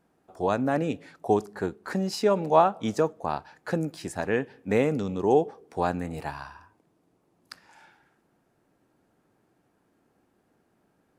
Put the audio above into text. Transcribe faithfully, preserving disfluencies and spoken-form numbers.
보았나니 곧 그 큰 시험과 이적과 큰 기사를 내 눈으로 보았느니라.